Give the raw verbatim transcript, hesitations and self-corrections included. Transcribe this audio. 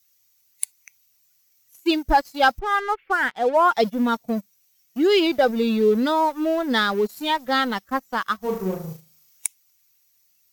Simpasua no fa ewo adwumako U E W no mu na wosua Ghana kasa ahodo.